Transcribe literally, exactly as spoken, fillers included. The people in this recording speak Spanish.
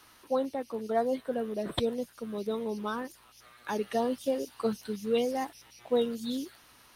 Cuenta con grandes colaboraciones como Don Omar, Arcángel, Cosculluela, Queen Bee.